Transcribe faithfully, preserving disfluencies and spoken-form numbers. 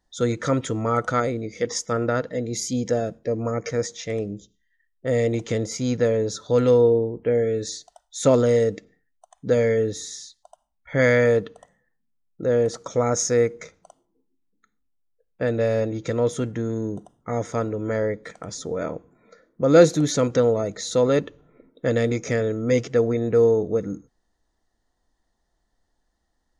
So you come to marker and you hit standard, and you see that the markers change, and you can see there's hollow, there's solid, there's paired, there's classic, and then you can also do alphanumeric as well. But let's do something like solid, and then you can make the window with